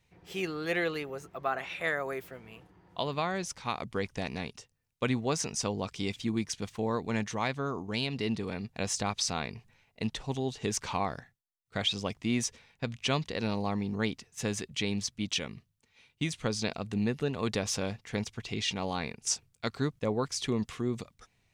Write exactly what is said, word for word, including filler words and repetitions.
He literally was about a hair away from me. Olivares caught a break that night, but he wasn't so lucky a few weeks before when a driver rammed into him at a stop sign and totaled his car. Crashes like these have jumped at an alarming rate, says James Beecham. He's president of the Midland Odessa Transportation Alliance, a group that works to improve